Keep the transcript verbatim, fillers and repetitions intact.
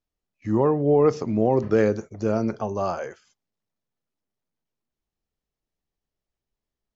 You're worth more dead than alive.